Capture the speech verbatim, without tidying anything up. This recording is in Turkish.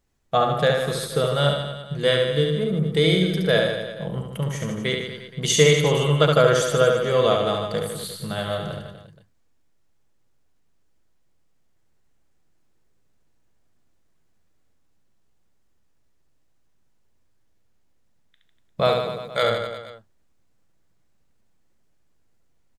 Antep fıstığını leblebi mi? Değildi de unuttum şimdi. Bir, bir şey tozunu da karıştırabiliyorlardı Antep fıstığını herhalde. Bak, evet.